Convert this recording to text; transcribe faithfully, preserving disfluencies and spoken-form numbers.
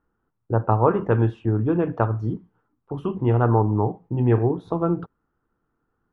La parole est à Monsieur Lionel Tardy, pour soutenir l'amendement numéro cent vingt-trois.